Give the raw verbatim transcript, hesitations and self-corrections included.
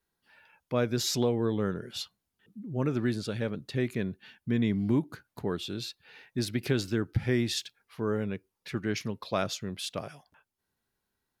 by the slower learners. One of the reasons I haven't taken many MOOC courses is because they're paced for an, a traditional classroom style.